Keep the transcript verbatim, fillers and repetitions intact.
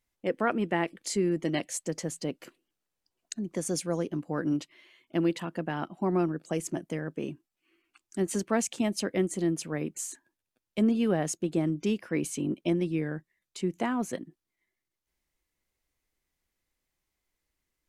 it brought me back to the next statistic. I think this is really important. And we talk about hormone replacement therapy. And it says breast cancer incidence rates in the U S began decreasing in the year two thousand.